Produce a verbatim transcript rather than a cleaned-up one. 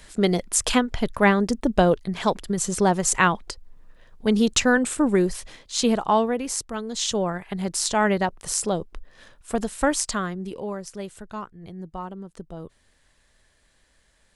minutes, Kemp had grounded the boat and helped Missus Levis out. When he turned for Ruth, she had already sprung ashore and had started up the slope. For the first time, the oars lay forgotten in the bottom of the boat.